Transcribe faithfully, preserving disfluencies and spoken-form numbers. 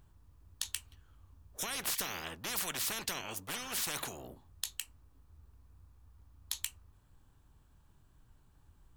White star dey for the center of blue circle.